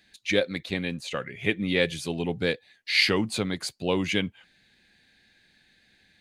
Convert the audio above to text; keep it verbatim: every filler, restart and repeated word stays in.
Jet McKinnon started hitting the edges a little bit, showed some explosion.